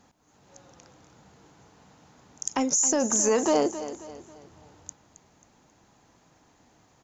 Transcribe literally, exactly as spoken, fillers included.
I'm so exhibit.